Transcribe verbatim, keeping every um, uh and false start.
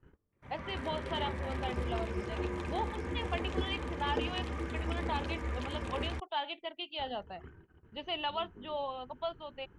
ऐसे बहुत सारे आपको बहुत सारे फ्लावर मिल जाएंगे। वो उसने पर्टिकुलर एक सिनारियो, एक पर्टिकुलर टारगेट मतलब ऑडियंस को टारगेट करके किया जाता है। जैसे लवर्स जो कपल्स होते हैं